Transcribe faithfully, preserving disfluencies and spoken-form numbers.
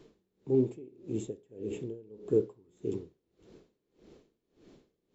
Mooncake is a traditional local cuisine.